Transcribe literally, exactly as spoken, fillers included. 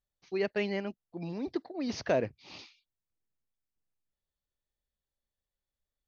fui aprendendo muito com isso, cara.